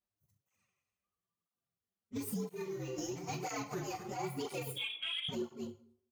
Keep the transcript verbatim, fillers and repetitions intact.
Le site de Louis est à la première place des classements.